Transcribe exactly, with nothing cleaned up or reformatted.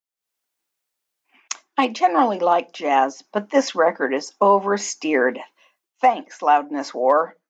I generally like jazz, but this record is oversteered. Thanks, Loudness War.